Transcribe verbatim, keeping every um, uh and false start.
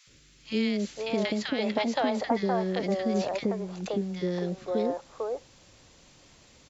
Yes, yes, I saw it. I saw. I saw. I saw. I saw this chicken eating the food.